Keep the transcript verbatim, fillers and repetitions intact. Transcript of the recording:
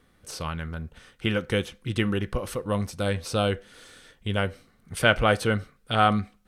sign him, and he looked good. He didn't really put a foot wrong today. So, you know, fair play to him. Um,